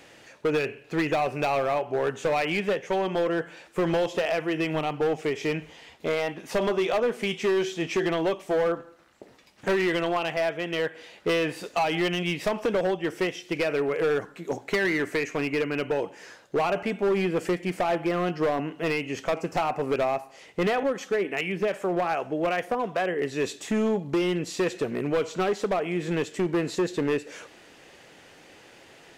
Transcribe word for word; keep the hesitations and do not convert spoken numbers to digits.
with a three thousand dollar outboard. So I use that trolling motor for most of everything when I'm bow fishing. And some of the other features that you're going to look for, or you're going to want to have in there, is uh, you're going to need something to hold your fish together, or carry your fish when you get them in a boat. A lot of people use a fifty-five gallon drum and they just cut the top of it off, and that works great, and I use that for a while. But what I found better is this two bin system. And what's nice about using this two bin system is